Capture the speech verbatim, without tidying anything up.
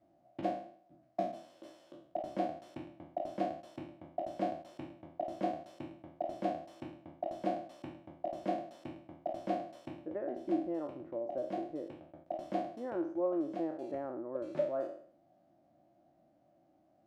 The various speed panel control sets the pitch. Here I'm slowing the sample down in order to slice it.